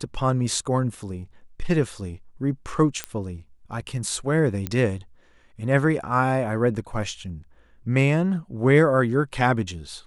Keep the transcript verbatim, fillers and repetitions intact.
looked upon me scornfully, pitifully, reproachfully. I can swear they did. In every eye I read the question, "Man, where are your cabbages?"